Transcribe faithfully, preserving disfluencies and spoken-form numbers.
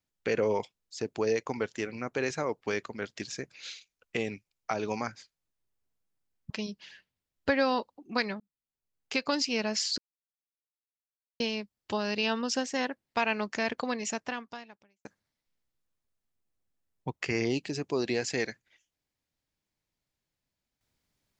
pero se puede convertir en una pereza o puede convertirse en algo más. Ok, pero bueno, ¿qué consideras tú que podríamos hacer para no quedar como en esa trampa de la pereza? Ok, ¿qué se podría hacer?